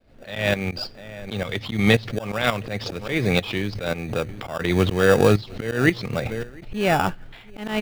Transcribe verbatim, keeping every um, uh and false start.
And, and you know, if you missed one round thanks to the phasing issues, then the party was where it was very recently. Yeah, and I